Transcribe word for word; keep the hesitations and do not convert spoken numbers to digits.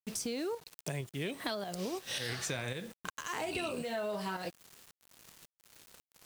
Too. Thank you. Hello. Very excited. I don't know how I